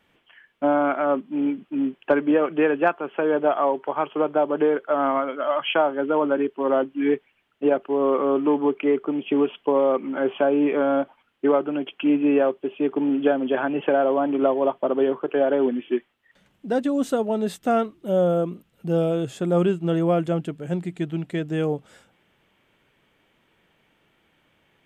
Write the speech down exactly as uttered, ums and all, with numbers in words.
تربیه ډیره زیاته شوې ده او په هر صورت دا به ډېر ښه اغېزه ولري په راډیو یا په لوبو کې کوم چې اوس په عیسایي هېوادونو کې کېږي یا پسې کوم جام جهاني سره روان دي له هغو لپاره به یو ښه تیاری ونیسي. دا چې اوس افغانستان د شل اوريز نړیوال جام چې په هند کې کېدونکی دی او